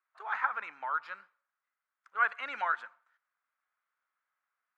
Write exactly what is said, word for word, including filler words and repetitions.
Do I have any margin? Do I have any margin?